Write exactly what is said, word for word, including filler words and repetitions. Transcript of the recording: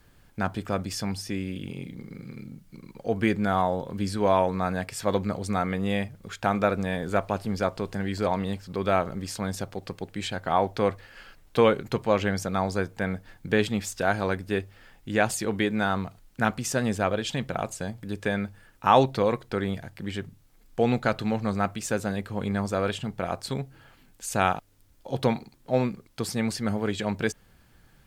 Napríklad by som si objednal vizuál na nejaké svadobné oznámenie. Štandardne zaplatím za to, ten vizuál mi niekto dodá, vyslovene sa pod to podpíše ako autor. To, to považujem za naozaj ten bežný vzťah, ale kde ja si objednám napísanie záverečnej práce, kde ten autor, ktorý akobyže ponúka tú možnosť napísať za niekoho iného záverečnú prácu, sa o tom, on, to si nemusíme hovoriť, že on presne